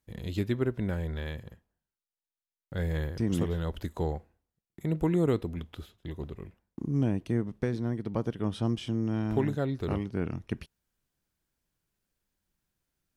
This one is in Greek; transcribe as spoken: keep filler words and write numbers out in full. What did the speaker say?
Ε, γιατί πρέπει να είναι, ε, πώς το λένε, οπτικό. Είναι πολύ ωραίο το Bluetooth το τηλεκοντρόλ. Ναι, και παίζει να είναι και το battery consumption πολύ καλύτερο. καλύτερο. Και